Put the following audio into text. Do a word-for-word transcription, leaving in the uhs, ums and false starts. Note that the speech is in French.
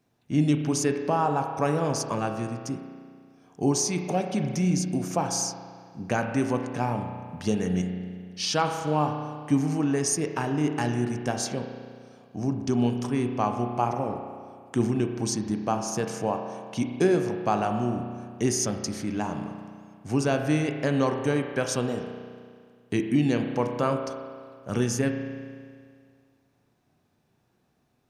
Ils ne possèdent pas la croyance en la vérité. Aussi, quoi qu'ils disent ou fassent, gardez votre calme, bien-aimés. Chaque fois que vous vous laissez aller à l'irritation, vous démontrez par vos paroles que vous ne possédez pas cette foi qui œuvre par l'amour et sanctifie l'âme. Vous avez un orgueil personnel et une importante réserve